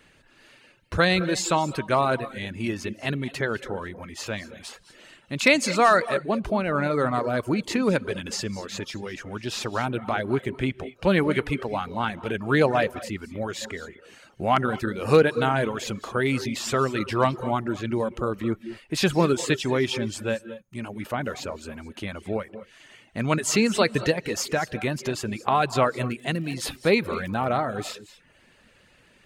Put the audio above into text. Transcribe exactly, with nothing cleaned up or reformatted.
praying this psalm to God, and he is in enemy territory when he's saying this. And chances are, at one point or another in our life, we too have been in a similar situation. We're just surrounded by wicked people. Plenty of wicked people online, but in real life, it's even more scary. Wandering through the hood at night, or some crazy, surly drunk wanders into our purview. It's just one of those situations that, you know, we find ourselves in and we can't avoid. And when it seems like the deck is stacked against us and the odds are in the enemy's favor and not ours,